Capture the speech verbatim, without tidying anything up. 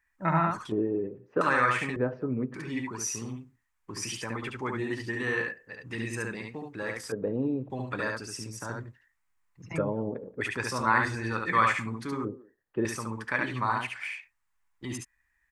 Aham. Porque, sei lá, eu acho o universo muito rico, assim. O sistema de poderes dele é, é- deles é bem complexo, é bem completo, assim, sabe? Sim. Então, os personagens eu eu acho muito que eles são muito carismáticos.